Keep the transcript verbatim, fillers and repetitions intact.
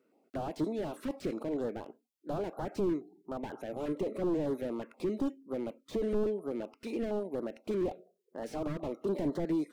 Đó chính là phát triển con người bạn. Đó là quá trình mà bạn phải hoàn thiện con người về mặt kiến thức, về mặt chuyên môn, về mặt kỹ năng, về mặt kinh nghiệm. À, sau đó bằng tinh thần cho đi